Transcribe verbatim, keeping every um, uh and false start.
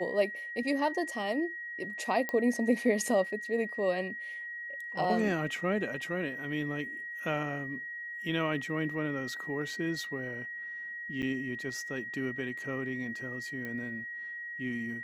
Like if you have the time, try coding something for yourself. It's really cool. And Oh um yeah, I tried it. I tried it. I mean, like, um, you know, I joined one of those courses where you you just like do a bit of coding and tells you, and then you you